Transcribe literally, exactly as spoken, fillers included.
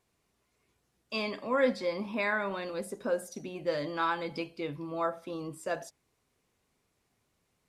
In origin, heroin was supposed to be the non-addictive morphine substance.